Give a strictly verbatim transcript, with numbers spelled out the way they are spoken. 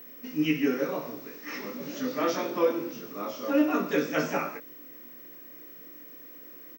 Nie biorę łapówek. Przepraszam, Toniu, przepraszam. Ale mam też zasadę.